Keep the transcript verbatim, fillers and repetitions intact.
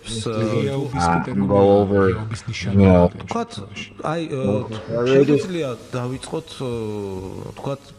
თქვათ, აი, შეგვიძლია დავიწყოთ, თქვათ,